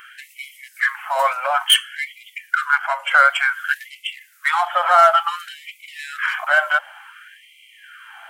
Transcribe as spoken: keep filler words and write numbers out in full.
for lunch coming from churches. We also had another vendor